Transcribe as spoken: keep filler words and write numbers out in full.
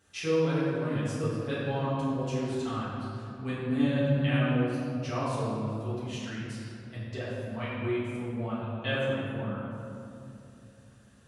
Show at a glance those Edward tumultuous times, when men and animals jostled in the filthy streets, and death might wait for one at every corner.